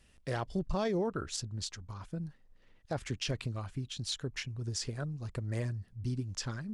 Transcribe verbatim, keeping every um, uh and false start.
"Apple pie order," said Mister Boffin, after checking off each inscription with his hand like a man beating time.